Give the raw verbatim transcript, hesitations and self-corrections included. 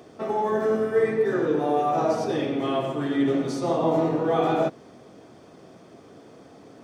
Border acre lot, I sing my freedom song right.